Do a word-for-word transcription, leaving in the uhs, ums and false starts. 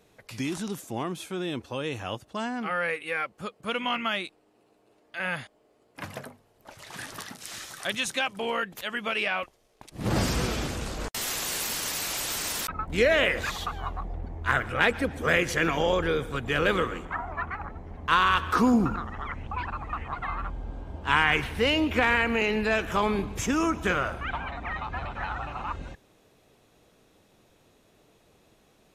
These are the forms for the employee health plan? All right, yeah, put, put them on my... Uh, I just got bored. Everybody out. Yes. I'd like to place an order for delivery. Aku. I think I'm in the computer.